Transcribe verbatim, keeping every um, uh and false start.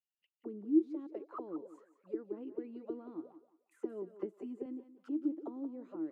When you shop at Kohl's, you're right where you belong. So this season, give with all your heart.